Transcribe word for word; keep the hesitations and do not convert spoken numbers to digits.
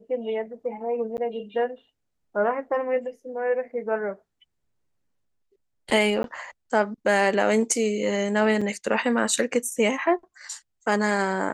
لكن بجد في حاجة جميلة جدا، فالواحد فعلا بجد نفسه ان هو يروح يجرب. ايوه. طب آه، لو انتي آه، ناوية انك تروحي مع شركة سياحة، فانا